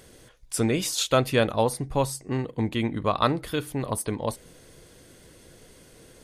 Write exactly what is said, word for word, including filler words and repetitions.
Zunächst stand hier ein Außenposten, um gegenüber Angriffen aus dem Osten